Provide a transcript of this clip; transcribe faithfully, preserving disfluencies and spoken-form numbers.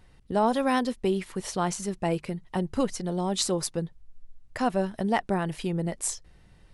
Lard a round of beef with slices of bacon and put in a large saucepan. Cover and let brown a few minutes.